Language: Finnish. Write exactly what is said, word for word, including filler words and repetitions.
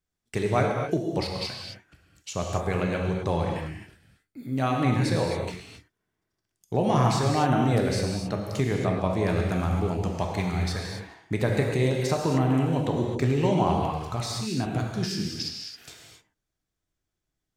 Keli vai upposko se? Saattaa olla joku toinen. Ja niinhän se olikin. Lomahan se on aina mielessä, mutta kirjoitanpa vielä tämän luontopakinaisen. Mitä tekee satunnainen luontoukkeli lomalla? Kas siinäpä kysymys.